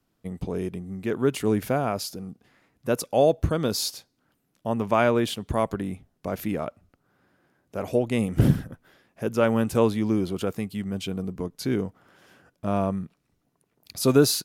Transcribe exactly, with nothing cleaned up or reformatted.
being played and can get rich really fast. And that's all premised on the violation of property by fiat. That whole game. Heads I win, tails you lose, which I think you mentioned in the book too. Um, so this